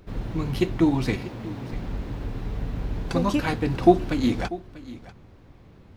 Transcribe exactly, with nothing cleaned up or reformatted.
มึงคิดดูสิมันก็กลายเป็นทุกข์ไปอีกอะ